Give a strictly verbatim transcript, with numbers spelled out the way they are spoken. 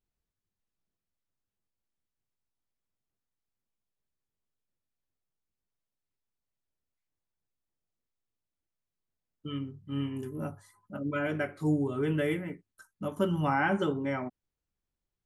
Ừ, ừ, đúng rồi. À, mà đặc thù ở bên đấy này, nó phân hóa giàu nghèo